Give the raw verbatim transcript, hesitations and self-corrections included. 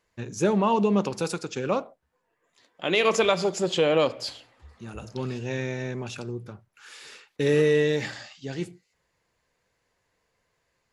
זהו, מה עוד אומר? אתה רוצה לעשות קצת שאלות? אני רוצה לעשות קצת שאלות. יאללה, אז בואו נראה מה שאלו אותה. יריב